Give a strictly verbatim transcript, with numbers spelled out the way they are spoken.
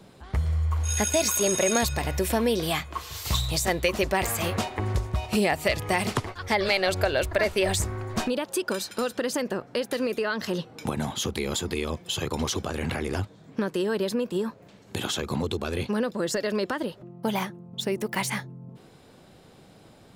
Hacer siempre más para tu familia es anticiparse y acertar, al menos con los precios. Mirad, chicos, os presento. Este es mi tío Ángel. Bueno, su tío, su tío. Soy como su padre en realidad. No, tío, eres mi tío. Pero soy como tu padre. Bueno, pues eres mi padre. Hola, soy tu casa.